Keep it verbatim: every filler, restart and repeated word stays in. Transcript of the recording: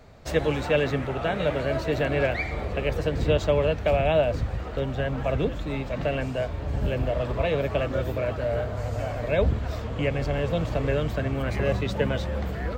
La presència policial és important, la presència genera aquesta sensació de seguretat que a vegades doncs, hem perdut i per tant l'hem de, l'hem de recuperar. Jo crec que l'hem recuperat a, a, arreu i a més a més doncs, també doncs, tenim una sèrie de sistemes